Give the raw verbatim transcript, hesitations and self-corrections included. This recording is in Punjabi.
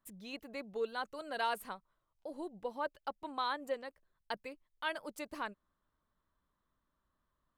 ਗੀਤ ਦੇ ਬੋਲਾਂ ਤੋਂ ਨਾਰਾਜ਼ ਹਾਂ। ਉਹ ਬਹੁਤ ਅਪਮਾਨਜਨਕ ਅਤੇ ਅਣਉਚਿਤ ਹਨ।